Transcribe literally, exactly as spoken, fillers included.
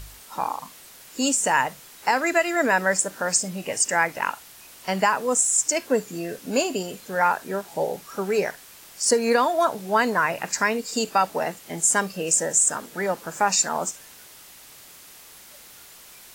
Paul. He said, everybody remembers the person who gets dragged out, and that will stick with you maybe throughout your whole career. So you don't want one night of trying to keep up with, in some cases, some real professionals